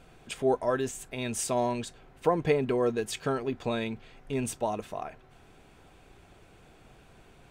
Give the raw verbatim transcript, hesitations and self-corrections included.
for artists and songs from Pandora that's currently playing in Spotify.